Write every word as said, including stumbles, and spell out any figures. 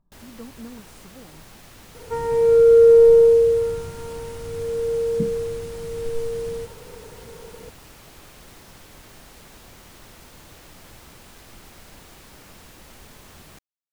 You don't know a soul.